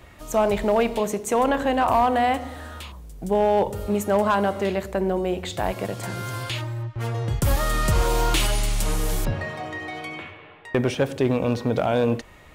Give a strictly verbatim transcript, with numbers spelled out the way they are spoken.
So konnte ich neue Positionen annehmen, wo mein Know-how natürlich dann noch mehr gesteigert haben. Wir beschäftigen uns mit allen